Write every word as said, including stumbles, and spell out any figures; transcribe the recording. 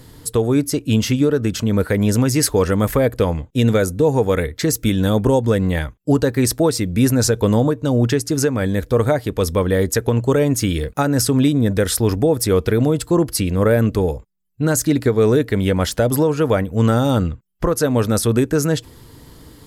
Використовуються інші юридичні механізми зі схожим ефектом – інвестдоговори чи спільне оброблення. У такий спосіб бізнес економить на участі в земельних торгах і позбавляється конкуренції, а несумлінні держслужбовці отримують корупційну ренту. Наскільки великим є масштаб зловживань у НААН? Про це можна судити з нещодавнього